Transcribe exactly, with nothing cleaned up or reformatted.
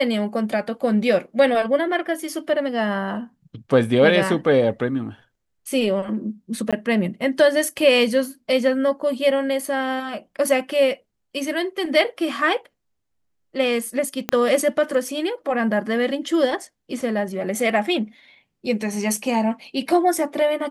tenía un contrato con Dior. Bueno, alguna marca así súper mega, Pues Dior es mega, súper premium. sí, un super premium. Entonces que ellos, ellas no cogieron esa, o sea que hicieron entender que Hype les, les quitó ese patrocinio por andar de berrinchudas y se las dio al Serafín. Y entonces ellas quedaron, ¿y cómo se atreven a